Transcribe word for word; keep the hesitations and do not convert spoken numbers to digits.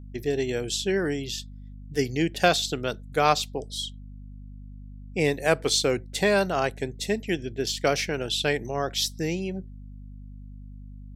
video series, The New Testament Gospels. In episode ten, I continue the discussion of Saint Mark's theme